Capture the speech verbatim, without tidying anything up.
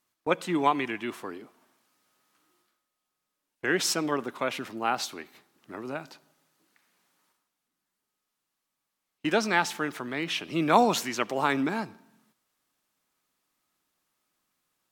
What do you want me to do for you? Very similar to the question from last week. Remember that? He doesn't ask for information. He knows these are blind men.